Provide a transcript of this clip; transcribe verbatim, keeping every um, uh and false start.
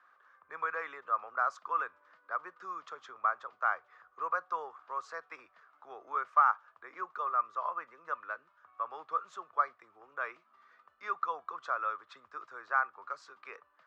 Nên mới đây, Liên đoàn bóng đá Scotland đã viết thư cho trưởng ban trọng tài Roberto Rossetti của UEFA để yêu cầu làm rõ về những nhầm lẫn và mâu thuẫn xung quanh tình huống đấy, yêu cầu câu trả lời về trình tự thời gian của các sự kiện